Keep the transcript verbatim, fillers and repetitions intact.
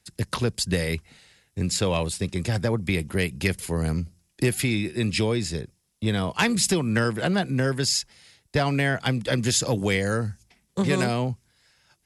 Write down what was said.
eclipse day. And so I was thinking, God, that would be a great gift for him if he enjoys it. You know, I'm still nervous. I'm not nervous down there. I'm I'm just aware, mm-hmm. you know.